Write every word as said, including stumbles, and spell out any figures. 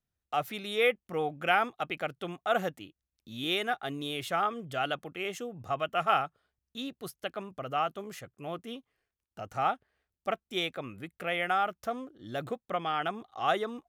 अफ़िलियेट् program अपि कर्तुम् अर्हति, येन अन्येषां जालपुटेषु भवतः ईपुस्तकं प्रदातुं शक्नोति, तथा प्रत्येकं विक्रयणार्थं लघुप्रमाणम् आयम्